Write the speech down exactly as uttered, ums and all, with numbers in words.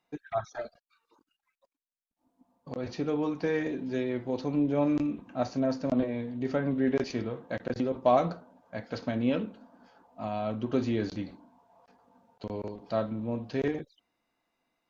আশা হয়েছিল বলতে যে প্রথম জন আস্তে না আস্তে মানে ডিফারেন্ট ব্রিডে ছিল। একটা ছিল পাগ, একটা স্প্যানিয়েল, আর দুটো জিএসডি। তো তার মধ্যে